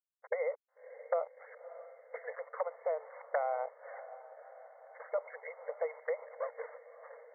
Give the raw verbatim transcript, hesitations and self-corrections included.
bit, but even if it's common sense, uh, just not repeating the same things.